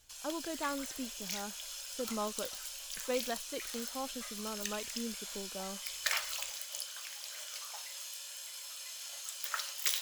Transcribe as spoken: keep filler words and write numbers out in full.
"I will go down and speak to her," said Margaret, afraid lest Vixen's harshness of manner might wound the poor girl.